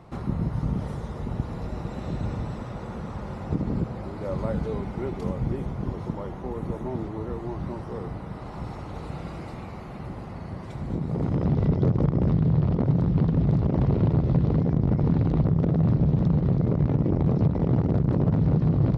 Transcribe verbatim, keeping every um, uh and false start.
Got a light little drizzle, I think. When somebody pours up on me, whatever one comes first.